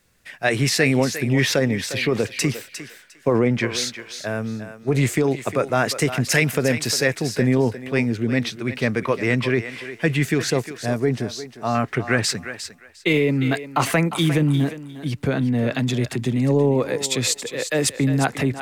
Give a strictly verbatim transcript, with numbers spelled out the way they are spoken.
Uh, he's saying he wants the new signings to show their teeth for Rangers. Um, what do you feel about that? It's taken time for them to settle. Danilo playing, as we mentioned, the weekend, but got the injury. How do you feel Celtic, uh, Rangers are progressing? Um, I think even you put in the injury to Danilo, it's just it's been that type